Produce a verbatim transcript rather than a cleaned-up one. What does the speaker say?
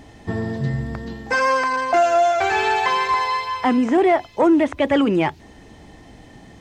Emissora Ondes Catalunya.